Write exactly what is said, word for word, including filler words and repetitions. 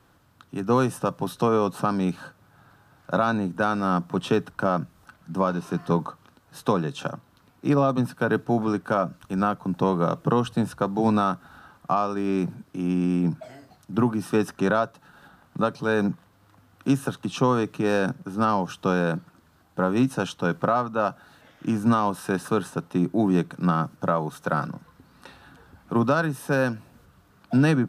I doista postoje od samih ranih dana početka dvadesetog stoljeća. I Labinska republika i nakon toga Proštinska buna, ali i Drugi svjetski rat. Dakle, istarski čovjek je znao što je pravica, što je pravda i znao se svrstati uvijek na pravu stranu. Rudari se ne bi